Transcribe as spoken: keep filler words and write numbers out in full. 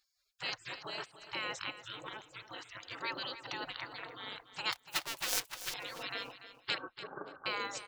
to-do list as a to-do list. Every little to-do that you really want to get to your wedding is